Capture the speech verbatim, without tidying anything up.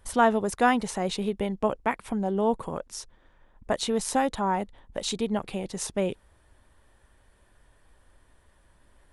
Sliver was going to say she had been brought back from the law courts, but she was so tired that she did not care to speak.